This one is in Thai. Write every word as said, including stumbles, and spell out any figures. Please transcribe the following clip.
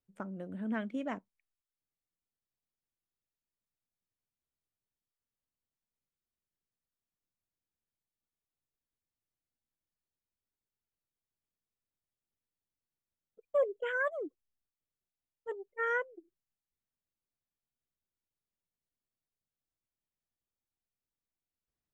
ฝั่งหนึ่งทั้งๆที่แบบเหมือนกันเหมือนกัน